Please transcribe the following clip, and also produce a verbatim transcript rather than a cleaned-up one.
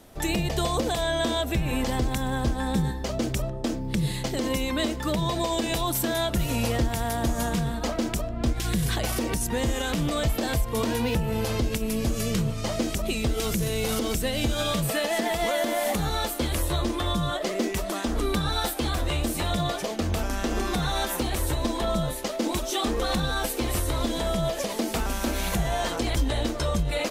Di toda la vida, dime cómo yo sabría. Ay, esperando estás por mí. Y lo sé, yo lo sé, yo lo sé. Más que su amor, más que adicción, más que su voz, mucho más que su olor. Él tiene el toque